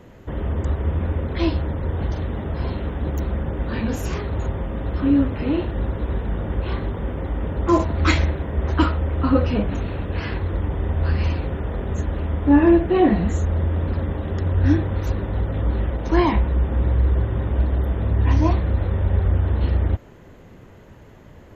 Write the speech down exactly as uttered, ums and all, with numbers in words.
Hey. What was that? Are you okay? Yeah. Oh. Oh, okay. Okay. Where are your parents? Huh? Where? Are they?